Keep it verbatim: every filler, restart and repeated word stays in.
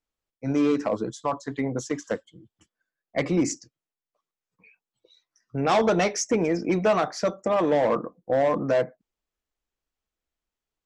in the eighth house. It's not sitting in the sixth actually, at least. Now the next thing is, if the nakshatra lord or that